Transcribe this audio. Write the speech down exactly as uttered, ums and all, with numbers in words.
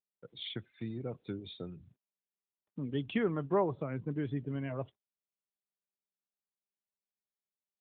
tjugofyra tusen. Det är kul med bro science när du sitter med en jävla